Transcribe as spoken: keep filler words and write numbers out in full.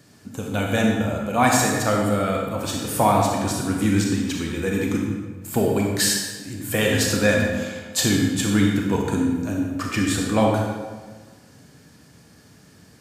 of November, but I sent over obviously the files because the reviewers need to read it. They need a good four weeks, in fairness to them, to, to read the book and, and produce a blog